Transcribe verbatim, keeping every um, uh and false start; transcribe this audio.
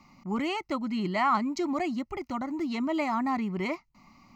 ஒரே தொகுதியில அஞ்சு முறை எப்படி தொடர்ந்து எம்எல்ஏ ஆனார் இவரு?